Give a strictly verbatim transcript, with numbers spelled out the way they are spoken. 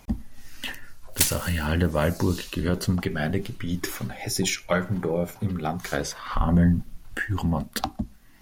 Das Areal der Wallburg gehört zum Gemeindegebiet von Hessisch Alfendorf im Landkreis Hameln-Pyrmont.